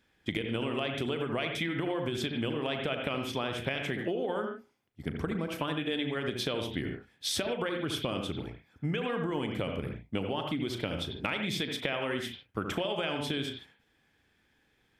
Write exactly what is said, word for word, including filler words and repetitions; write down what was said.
To get Miller Lite delivered right to your door, visit Miller Lite dot com slash Patrick, or you can pretty much find it anywhere that sells beer. Celebrate responsibly. Miller Brewing Company, Milwaukee, Wisconsin. ninety-six calories per twelve ounces.